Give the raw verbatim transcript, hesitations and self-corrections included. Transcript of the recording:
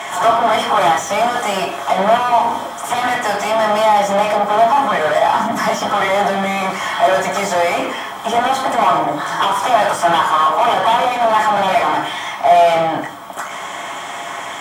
Αυτό που με έχει κουράσει είναι ότι ενώ φαίνεται ότι είμαι μια γυναίκα που δεν πάρα πολύ ωραία, έχει πολύ έντονη ερωτική ζωή, γεννάω σπίτι μόνη μου. Αυτό είναι το στενάχωρο. Όλα τα άλλα είναι να είχαμε να λέγαμε. Ε,